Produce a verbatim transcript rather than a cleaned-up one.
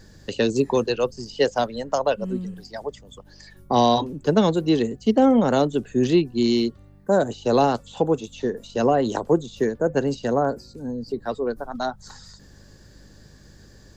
샤지 고데 롭스 셰사비엔 다다 가도 인도시 하고 총소 어 된다 가지고 디레 지당 알아서 퓨리기 다 샤라 초보지치 샤라 야보지치 다 다른 샤라 시 가서를 다 간다